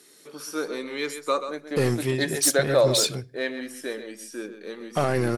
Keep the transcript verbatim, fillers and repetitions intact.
Yapısı N V S nokta net yapısı eskide kaldı. M V C, M V C, M V C. Aynen.